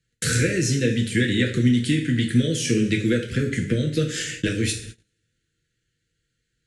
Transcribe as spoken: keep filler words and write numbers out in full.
Très inhabituel hier, communiqué publiquement sur une découverte préoccupante. La Russie